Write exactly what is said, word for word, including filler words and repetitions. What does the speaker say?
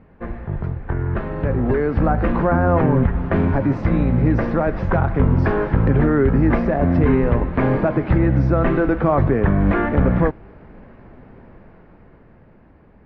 That he wears like a crown. Have you seen his striped stockings and heard his sad tale about the kids under the carpet and the purple